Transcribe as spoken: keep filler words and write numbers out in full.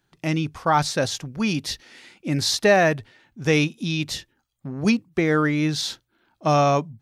any processed wheat. Instead, they eat wheat berries, uh,